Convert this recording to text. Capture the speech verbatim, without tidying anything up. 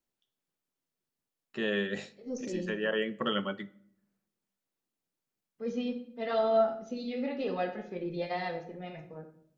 que, Eso que sí sí. sería bien problemático. Pues sí, pero sí, yo creo que igual preferiría vestirme mejor.